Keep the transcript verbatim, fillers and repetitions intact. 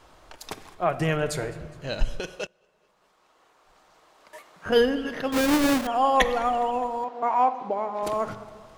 Oh, damn, that's right. Yeah.